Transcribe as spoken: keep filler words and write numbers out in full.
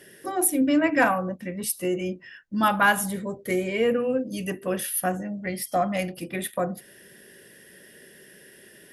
Então, assim, bem legal, né? Para eles terem uma base de roteiro e depois fazer um brainstorm aí do que que eles podem